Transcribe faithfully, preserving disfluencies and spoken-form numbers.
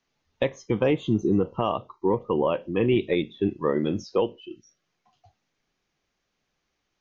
Excavations in the park brought to light many ancient Roman sculptures.